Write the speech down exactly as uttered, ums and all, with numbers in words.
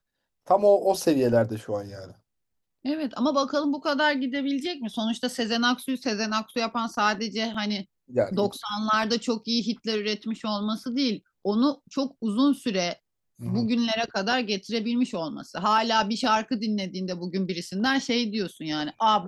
Tam o, o seviyelerde şu an yani. Evet ama bakalım bu kadar gidebilecek mi? Sonuçta Sezen Aksu'yu Sezen Aksu yapan sadece hani Yani doksanlarda çok iyi hitler üretmiş olması değil. Onu çok uzun süre hı hı. bugünlere kadar getirebilmiş olması. Hala bir şarkı dinlediğinde bugün birisinden şey diyorsun yani. Aa